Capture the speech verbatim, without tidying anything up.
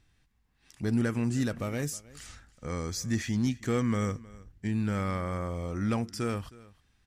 Ben, nous l'avons dit, la paresse euh, se définit comme euh, une euh, lenteur